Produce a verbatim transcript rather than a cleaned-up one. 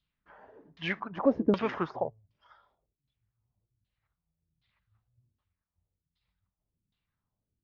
Du coup, du coup, c'était un peu frustrant.